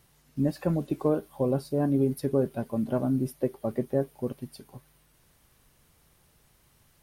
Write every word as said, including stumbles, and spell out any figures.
Neska-mutikoek jolasean ibiltzeko eta kontrabandistek paketeak gurtitzeko.